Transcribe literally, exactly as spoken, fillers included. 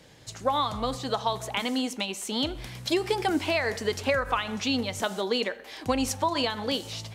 Strong most of the Hulk's enemies may seem, few can compare to the terrifying genius of the leader when he's fully unleashed.